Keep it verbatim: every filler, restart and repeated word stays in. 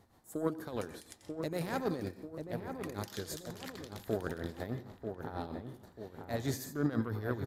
foreign colors, and they have them in it, and they have them not just forward or anything. Um, as you remember here, we